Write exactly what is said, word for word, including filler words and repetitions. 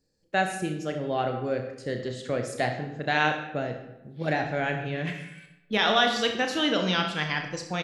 That seems like a lot of work to destroy Stefan for that, but whatever, I'm here. Yeah, Elijah's like, that's really the only option I have at this point.